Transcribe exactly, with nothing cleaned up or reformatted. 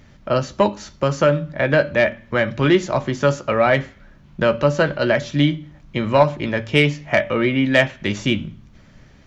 A spokesperson added that when police officers arrived, the person allegedly involved in the case had already left the scene.